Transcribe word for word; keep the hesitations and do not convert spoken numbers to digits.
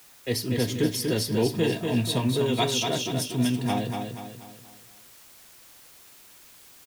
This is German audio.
Es unterstützt das Vocal Ensemble Rastatt Instrumental.